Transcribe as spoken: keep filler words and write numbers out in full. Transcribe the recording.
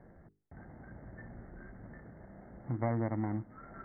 валерман